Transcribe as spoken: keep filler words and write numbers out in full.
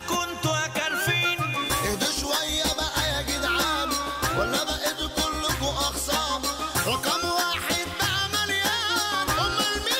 كنتوا كارفين اهدوا شويه بقى يا جدعان ولا بقيتوا كلكوا اخصام رقم واحد بقى مليان امال مين